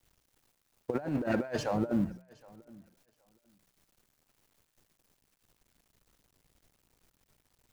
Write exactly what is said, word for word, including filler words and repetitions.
هولندا يا باشا، هولندا.